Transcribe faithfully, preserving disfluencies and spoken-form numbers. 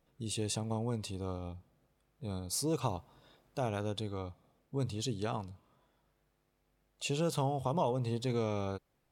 一些相关问题的嗯思考带来的这个问题是一样的。其实从环保问题这个